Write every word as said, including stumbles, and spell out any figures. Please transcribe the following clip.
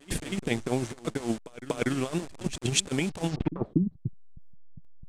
Então, o barulho lá no fundo, a gente também toma um